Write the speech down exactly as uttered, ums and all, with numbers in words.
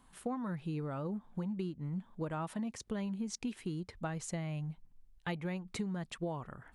Former hero, when beaten, would often explain his defeat by saying, "I drank too much water."